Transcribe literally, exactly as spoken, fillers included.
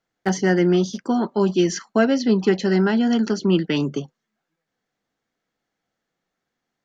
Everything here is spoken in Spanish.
La Ciudad de México, hoy es jueves veintiocho de mayo del dos mil veinte.